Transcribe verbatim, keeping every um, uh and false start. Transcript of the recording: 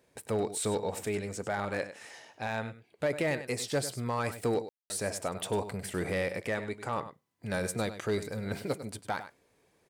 thoughts or, or feelings about it. Um, but again, it's just my thought process that I'm talking through here. Again, we can't, no, there's no proof and nothing to back